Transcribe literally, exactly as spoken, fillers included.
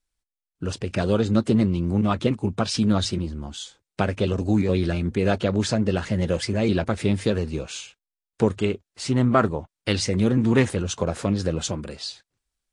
Los pecadores no tienen ninguno a quien culpar sino a sí mismos, para que el orgullo y la impiedad que abusan de la generosidad y la paciencia de Dios. Porque, sin embargo, el Señor endurece los corazones de los hombres.